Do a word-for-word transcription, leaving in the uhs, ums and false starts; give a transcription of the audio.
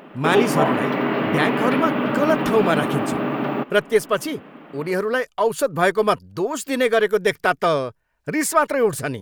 मानिसहरूलाई ब्याङ्कहरूमा गलत ठाउँमा राखिन्छ र त्यसपछि उनीहरूलाई औसत भएकोमा दोष दिने गरेको देख्दा त रिस मात्रै उठ्छ नि।